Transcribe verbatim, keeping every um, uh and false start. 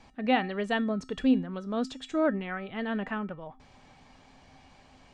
Again, the resemblance between them was most extraordinary and unaccountable.